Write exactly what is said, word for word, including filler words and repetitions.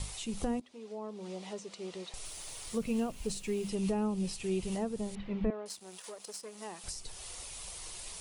She thanked me warmly and hesitated, looking up the street and down the street in evident embarrassment what to say next.